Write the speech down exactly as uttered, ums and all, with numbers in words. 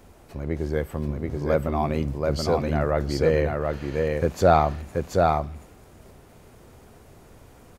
Because they're from because Lebanon, they're from Lebanon, certainly no rugby there. No rugby there. It's um, it's um.